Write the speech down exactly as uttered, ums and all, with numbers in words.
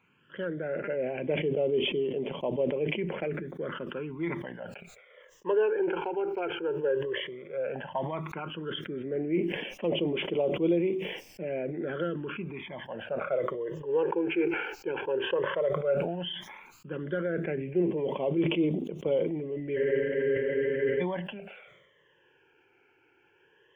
خیال هدف داده چی انتخابات داره که خلق کوار خطایی ویر پیدا کرد. مگر انتخابات پر صورت باید وشي انتخابات کار څومره ستونزمن وي هم څو مشکلات ولري هغه مفید دي چې افغانستان خلک وایي ګومان کوم چې د افغانستان خلک باید اوس د دغه تهدیدونو په مقابل کې په ورکړي